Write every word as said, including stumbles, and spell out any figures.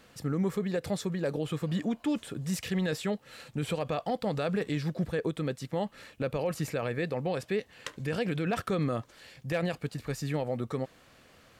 l'homophobie, la transphobie, la grossophobie ou toute discrimination ne sera pas entendable et je vous couperai automatiquement la parole si cela arrivait dans le bon respect des règles de l'Arcom. Dernière petite précision avant de commencer.